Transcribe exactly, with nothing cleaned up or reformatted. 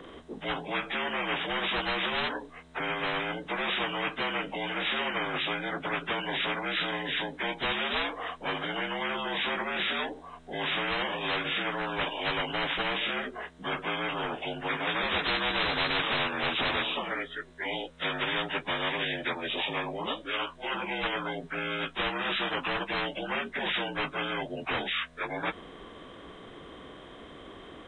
por cuestiones de fuerza mayor, que la empresa no está en condiciones de seguir prestando servicios en su totalidad, al disminuir los servicios, o sea, la hicieron la, a la más fácil de pedir los compañeros que no lo manejan las áreas. ¿No tendrían que pagarle indemnización alguna? De acuerdo a lo que establece la carta de documentos, son de pedido con causa. De momento.